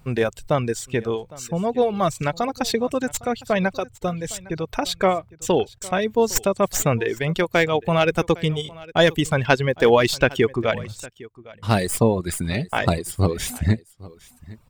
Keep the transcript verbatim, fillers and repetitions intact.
んでやってたんですけど、その後、まあ、なかなか仕事で使う機会なかったんですけど、確か、そう、サイボーズスタートアップさんで勉強会が行われた時に、あやぴーさんに初めてお会いした記憶があります。はい、そうですね。はい、そうですね。